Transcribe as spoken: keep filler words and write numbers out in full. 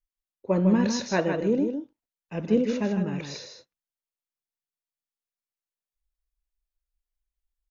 Quan març fa d'abril, abril fa de març.